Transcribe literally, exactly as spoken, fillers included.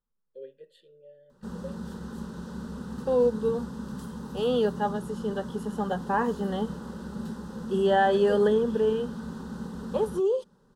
Oi, gatinha. Tudo bem? Tudo. Hein, eu tava assistindo aqui Sessão da Tarde, né? E aí eu lembrei. Existe!